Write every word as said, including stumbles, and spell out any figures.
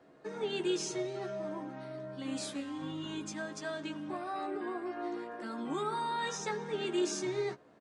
你的时候，泪水也悄悄地滑落。当我想你的时候。